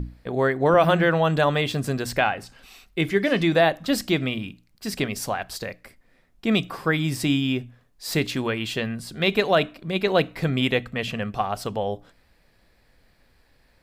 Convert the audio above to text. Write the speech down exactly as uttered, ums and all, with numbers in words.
We're we're one hundred one Dalmatians in disguise. If you're gonna do that, just give me just give me slapstick. Give me crazy situations. Make it like make it like comedic Mission Impossible.